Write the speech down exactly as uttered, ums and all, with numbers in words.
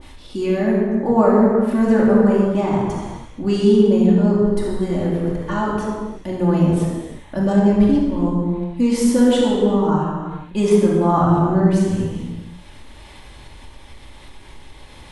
Here, or further away yet, we may hope to live without annoyance among a people whose social law is the law of mercy.